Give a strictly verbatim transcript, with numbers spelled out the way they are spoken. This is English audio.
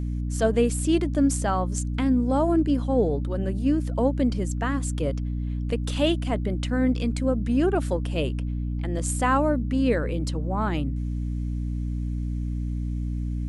So they seated themselves, and lo and behold, when the youth opened his basket, the cake had been turned into a beautiful cake, and the sour beer into wine.